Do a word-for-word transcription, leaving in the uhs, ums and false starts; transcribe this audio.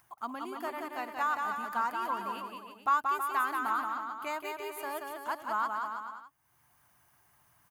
અમલીકરણ કરતા અધિકારીઓને પાકિસ્તાનમાં કેવિટી સર્ચ અથવા